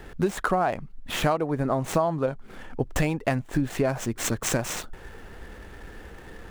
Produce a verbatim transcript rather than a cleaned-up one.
This cry, shouted with an ensemble, obtained enthusiastic success.